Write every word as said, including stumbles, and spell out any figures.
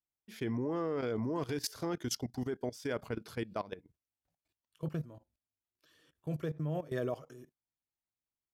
est moins, moins restreint que ce qu'on pouvait penser après le trade d'Harden. Complètement. Complètement. Et alors,